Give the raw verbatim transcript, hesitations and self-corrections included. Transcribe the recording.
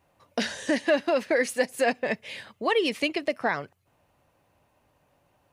First, that's a what do you think of The Crown?